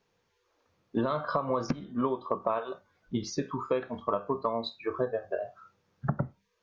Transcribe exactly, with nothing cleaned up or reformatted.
L'un cramoisi, l'autre pâle, ils s'étouffaient contre la potence du réverbère.